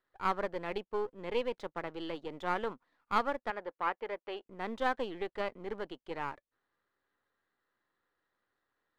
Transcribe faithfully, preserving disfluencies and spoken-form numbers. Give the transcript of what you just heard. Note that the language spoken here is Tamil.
அவரது நடிப்பு நிறைவேற்றப்படவில்லை என்றாலும் அவர் தனது பாத்திரத்தை நன்றாக இழுக்க நிர்வகிக்கிறார்.